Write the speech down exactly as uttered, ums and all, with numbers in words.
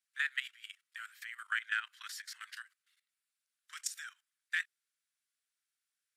That may be. They're the favorite right now, plus six hundred. But still, that